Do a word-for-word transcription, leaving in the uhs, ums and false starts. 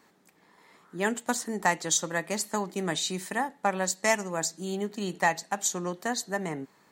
Hi ha uns percentatges sobre aquesta última xifra per les pèrdues i inutilitats absolutes de membres.